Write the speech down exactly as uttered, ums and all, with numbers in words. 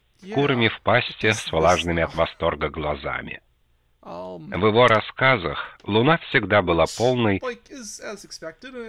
курами в пасти с влажными от восторга глазами. В его рассказах луна всегда была полной,